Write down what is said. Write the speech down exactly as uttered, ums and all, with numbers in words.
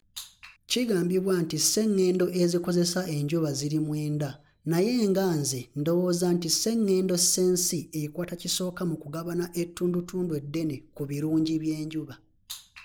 Kigambibwa nti sseŋŋendo ezikozesa enjuba ziri mwenda, naye nga nze ndowooza nti sseŋŋendo ssensi ekwata kisooka mu kugabana ettundutundu eddene ku birungi by'enjuba.